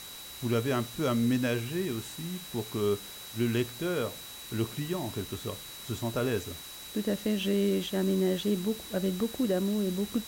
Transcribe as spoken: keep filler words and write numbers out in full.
vous l'avez un peu aménagé aussi pour que le lecteur, le client en quelque sorte, se sente à l'aise. Tout à fait, j'ai, j'ai aménagé beaucoup, avec beaucoup d'amour et beaucoup de